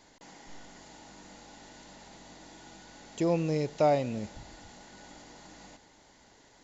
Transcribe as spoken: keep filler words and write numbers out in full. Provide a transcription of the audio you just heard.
темные тайны